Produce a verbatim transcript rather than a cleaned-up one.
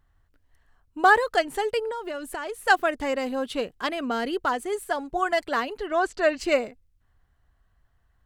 મારો કન્સલ્ટિંગનો વ્યવસાય સફળ થઈ રહ્યો છે અને મારી પાસે સંપૂર્ણ ક્લાયન્ટ રોસ્ટર છે.